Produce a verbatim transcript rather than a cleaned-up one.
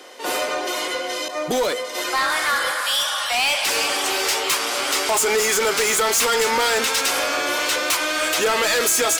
Boy. Hustle knees and the bees, I'm slanging mine. Yeah, I'm an M C, I